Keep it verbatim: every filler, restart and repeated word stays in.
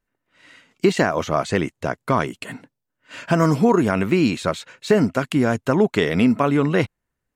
Isä osaa selittää kaiken. Hän on hurjan viisas sen takia, että lukee niin paljon lehtiä.